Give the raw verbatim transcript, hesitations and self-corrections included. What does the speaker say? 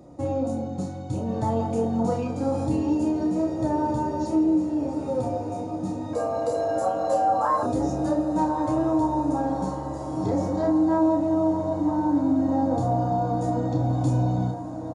And I can wait to feel you touching me again. Just another woman, just another woman love.